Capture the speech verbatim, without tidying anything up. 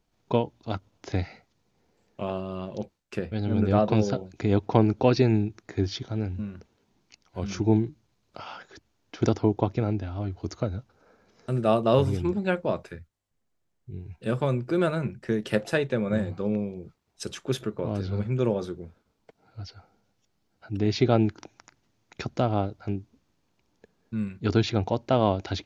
것 같아. 아, 오케이. 왜냐면 근데 에어컨 사, 나도 그 에어컨 꺼진 그 시간은 음, 어, 음. 죽음 아, 그, 둘 다 더울 것 같긴 한데 아 이거 어떡하냐? 근데 나 나도 모르겠네. 선풍기 할 것 같아. 음, 에어컨 끄면은 그 갭 차이 때문에 어, 너무 진짜 죽고 싶을 것 같아. 너무 맞아, 힘들어가지고. 맞아. 한 네 시간 켰다가 한 음, 여덟 시간 껐다가 다시